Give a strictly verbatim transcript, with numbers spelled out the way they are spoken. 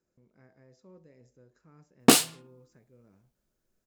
I I saw there is the cars and motorcycle lah